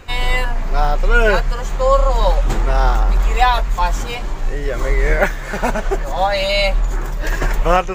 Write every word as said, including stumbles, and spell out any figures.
Nah terus. Nah, terus turu. Nah. Mikirnya apa sih? Iya mikir. Oh eh.